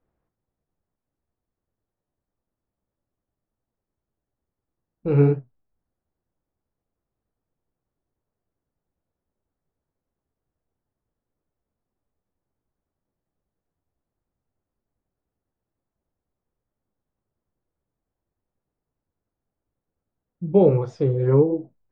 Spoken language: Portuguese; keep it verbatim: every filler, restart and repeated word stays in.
Uhum. Bom, assim, eu